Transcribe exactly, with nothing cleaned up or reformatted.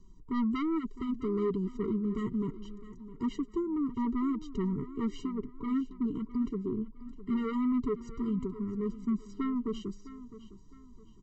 I very thank the lady for even that much. I should feel more obliged to her if she would grant me an interview and allow me to explain to her my sincere wishes.